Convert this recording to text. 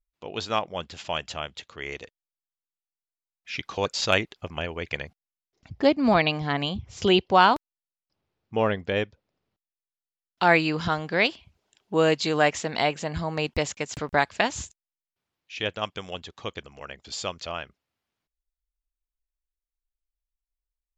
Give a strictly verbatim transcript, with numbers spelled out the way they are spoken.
but was not one to find time to create it. She caught sight of my awakening. Good morning, honey. Sleep well? Morning, babe. Are you hungry? Would you like some eggs and homemade biscuits for breakfast? She had not been one to cook in the morning for some time.